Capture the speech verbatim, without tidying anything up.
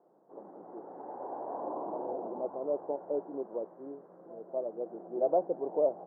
Je m'attendais à ce qu'on heurte une autre voiture, mais pas la grâce de Dieu. Là-bas, c'est pourquoi?